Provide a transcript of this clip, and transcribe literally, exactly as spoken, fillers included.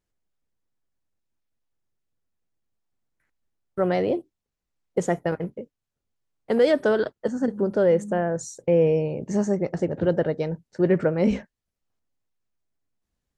Promedio, exactamente. En medio de todo, lo- ese es el punto de estas, eh, de esas asign- asignaturas de relleno, subir el promedio.